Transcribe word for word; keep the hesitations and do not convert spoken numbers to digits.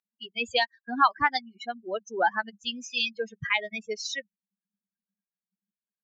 比那些很好看的女生博主啊，他们精心就是拍的那些视频。